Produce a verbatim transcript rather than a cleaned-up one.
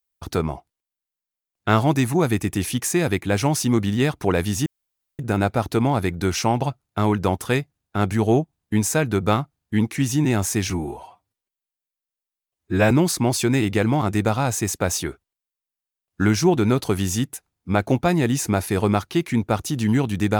appartement. Un rendez-vous avait été fixé avec l'agence immobilière pour la visite d'un appartement avec deux chambres, un hall d'entrée, un bureau, une salle de bain, une cuisine et un séjour. L'annonce mentionnait également un débarras assez spacieux. Le jour de notre visite, ma compagne Alice m'a fait remarquer qu'une partie du mur du débarras